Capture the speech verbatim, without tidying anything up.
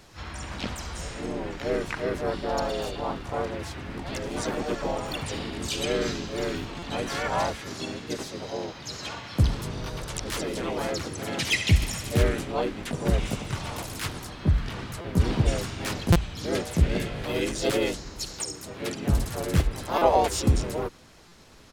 There's, there's our guy at Juan Carlos. He's a good ball. He's very, very nice flashes when he gets to the hole. He's taking away as a man. Very lightning quick. He's a good young player. Not all season work.